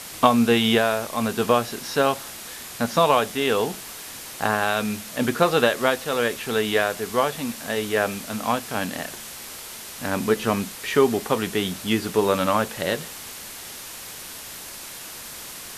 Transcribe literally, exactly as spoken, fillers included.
on the uh, on the device itself. Now, it's not ideal, um, and because of that, Rotella actually uh, they're writing a um, an iPhone app, um, which I'm sure will probably be usable on an iPad.